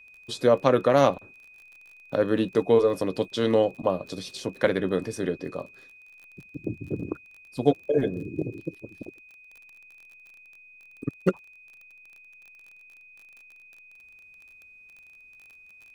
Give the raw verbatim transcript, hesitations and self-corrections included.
としてはパルからハイブリッド口座のその途中の、まあ、ちょっとしょっぴかれてる分、手数料というか、そこからね、